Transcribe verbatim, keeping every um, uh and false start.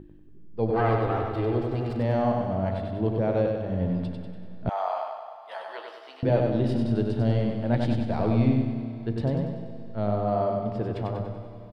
the way that I deal with things now, and I actually look at it and uh, you know, really think about it, listen to the team, and actually value the team uh, instead of trying to